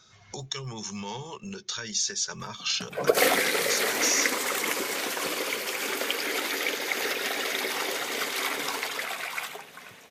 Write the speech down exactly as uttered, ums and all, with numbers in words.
Aucun mouvement ne trahissait sa marche à travers l'espace.